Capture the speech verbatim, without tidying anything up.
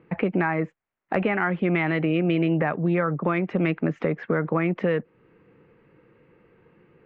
recognize, again, our humanity, meaning that we are going to make mistakes. We're going to